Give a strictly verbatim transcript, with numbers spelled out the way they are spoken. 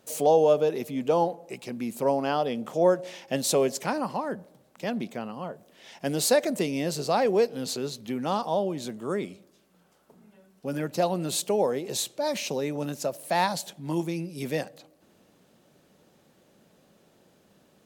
flow of it. If you don't, it can be thrown out in court. And so it's kind of hard. Can be kind of hard. And the second thing is, is eyewitnesses do not always agree when they're telling the story, especially when it's a fast-moving event.